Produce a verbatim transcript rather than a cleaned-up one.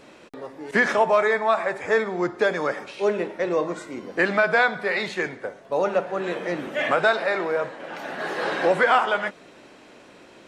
في خبرين، واحد حلو والتاني وحش. قول لي الحلو ابوس ايدك. المدام تعيش انت. بقول لك قول لي الحلو. ما ده الحلو يا ابني. وفي احلى من